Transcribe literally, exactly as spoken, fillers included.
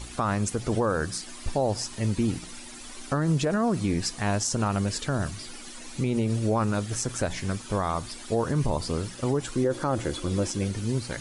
finds that the words pulse and beat are in general use as synonymous terms, meaning one of the succession of throbs or impulses of which we are conscious when listening to music.